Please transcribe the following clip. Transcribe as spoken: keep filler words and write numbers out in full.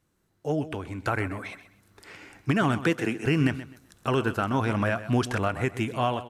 Outoihin tarinoihin. Minä olen Petri Rinne. Aloitetaan ohjelma ja muistellaan heti alkuun.